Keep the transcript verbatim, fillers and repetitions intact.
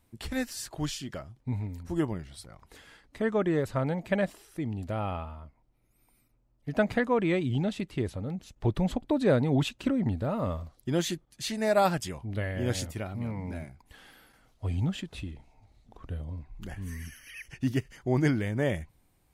케네스 고 씨가 후기를 보내주셨어요. 캘거리에 사는 케네스입니다. 일단 캘거리의 이너시티에서는 보통 속도 제한이 오십 킬로미터입니다. 이너시 시내라 하지요. 네. 이너시티라 하면. 음. 네. 어, 이너시티 그래요. 네. 음. 이게 오늘 내내